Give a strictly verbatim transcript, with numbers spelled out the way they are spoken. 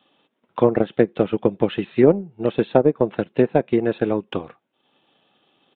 Con respecto a su composición, no se sabe con certeza quién es el autor.